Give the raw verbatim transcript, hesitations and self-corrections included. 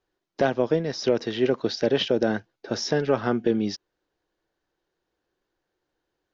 در واقع این استراتژی را گسترش داده‌اند تا سن را هم به میزان